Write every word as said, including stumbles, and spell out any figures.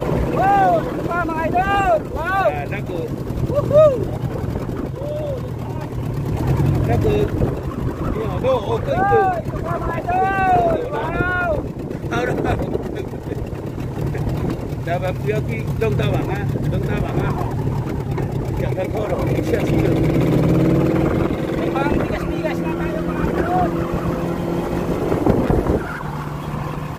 Wow, ito pa mga idol. Wow. Ah, naku. Woohoo. Oh, naku. Yeah, no, okay ito. Ito pa mga idol. Wow. Wow. Dapat 여기 농담아, 농담아. Jangan korok, bisa sih. Memang tigas-tigas na tayo mga idol.